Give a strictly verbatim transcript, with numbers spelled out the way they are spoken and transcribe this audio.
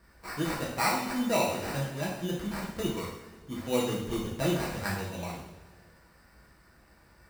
List the thousands of dollars spent left in a piece of paper before they pay the bank to handle the money.